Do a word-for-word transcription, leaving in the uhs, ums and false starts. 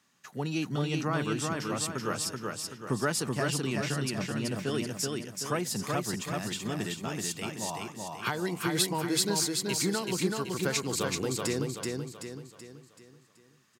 twenty-eight million drivers who trust Progressive. Progressive, Progressive Casualty Insurance Company and affiliates. Price and coverage coverage limited by state law. Hiring for your small business? If you're not looking for professionals on LinkedIn,